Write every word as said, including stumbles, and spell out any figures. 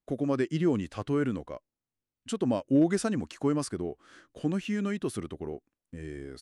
ここまで医療に例えるのか。ちょっとまあ大げさにも聞こえますけど、この比喩の意図するところ、えー、